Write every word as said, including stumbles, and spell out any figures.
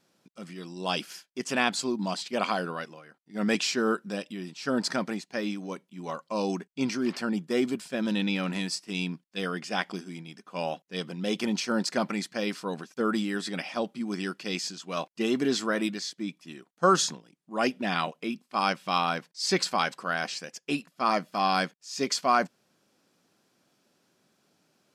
of your life. It's an absolute must. You got to hire the right lawyer. You're going to make sure that your insurance companies pay you what you are owed. Injury attorney David Feminini and his team, they are exactly who you need to call. They have been making insurance companies pay for over thirty years. They're going to help you with your case as well. David is ready to speak to you personally right now. eight five five, six five, C R A S H. That's eight five five, six five